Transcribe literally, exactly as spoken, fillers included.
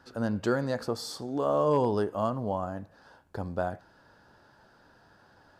And then during the exhale, slowly unwind, come back.